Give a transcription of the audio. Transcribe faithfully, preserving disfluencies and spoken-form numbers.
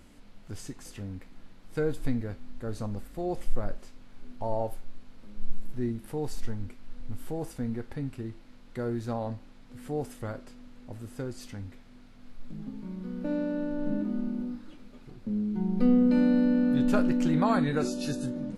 the sixth string. Third finger goes on the fourth fret of the fourth string, and the fourth finger, pinky, goes on the fourth fret of the third string. You're technically minor, that's just a